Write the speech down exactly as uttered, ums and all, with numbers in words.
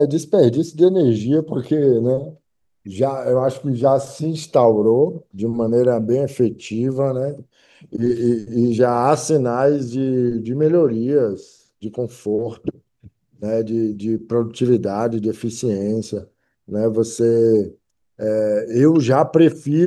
É desperdício de energia, porque, né, já, eu acho que já se instaurou de maneira bem efetiva, né, e, e- e já há sinais de, de melhorias, de conforto, né, de, de produtividade, de eficiência, né, você, é, eu já prefiro